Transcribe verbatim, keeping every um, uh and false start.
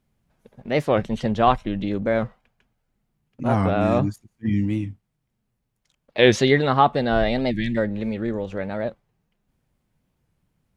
They fucking can jock you, you, bro. Nah, man, that's the thing you mean. Oh, so you're gonna hop in uh, Anime Vanguard and give me rerolls right now, right?